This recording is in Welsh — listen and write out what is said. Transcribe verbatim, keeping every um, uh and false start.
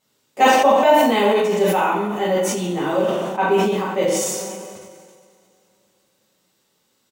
Gall popeth newid i dy fam yn y tŷ nawr, a bydd hi hapus.